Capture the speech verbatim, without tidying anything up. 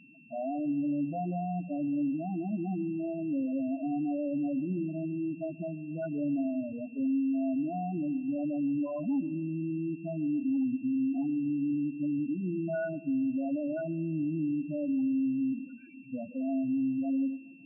قالوا بلى قد جاءنا وراءنا نذيرا فكذبنا وقلنا ما نزل الله من شيء إن أنتم إلا في ضلال كبير.